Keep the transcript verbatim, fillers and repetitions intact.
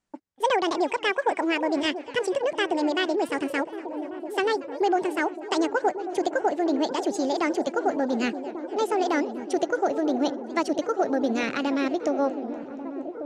Dẫn đầu đoàn đại biểu cấp cao Quốc hội Cộng hòa bờ biển Nga thăm chính thức nước ta từ ngày mười ba đến mười sáu tháng sáu. Sáng nay, mười bốn tháng sáu, tại nhà Quốc hội, Chủ tịch Quốc hội Vương Đình Huệ đã chủ trì lễ đón Chủ tịch Quốc hội bờ biển Nga. Ngay sau lễ đón, Chủ tịch Quốc hội Vương Đình Huệ và Chủ tịch Quốc hội bờ biển Nga Adama Victorov